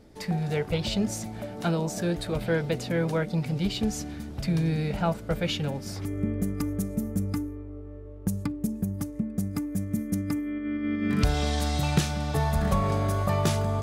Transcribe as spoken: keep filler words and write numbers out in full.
to their patients and also to offer better working conditions to health professionals.